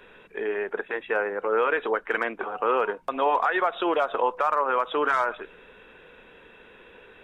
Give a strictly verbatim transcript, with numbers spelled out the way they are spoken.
eh, presencia de roedores o excrementos de roedores. Cuando hay basuras o tarros de basuras